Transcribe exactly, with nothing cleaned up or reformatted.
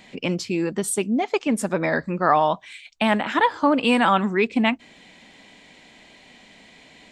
into the significance of American Girl and how to hone in on reconnect